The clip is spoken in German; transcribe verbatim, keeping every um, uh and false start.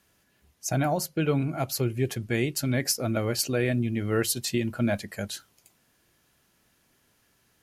Seine Ausbildung absolvierte Bay zunächst an der Wesleyan University in Connecticut.